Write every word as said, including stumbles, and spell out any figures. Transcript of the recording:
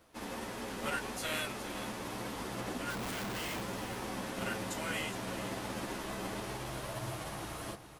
one hundred ten, one hundred fifty, one hundred twenty.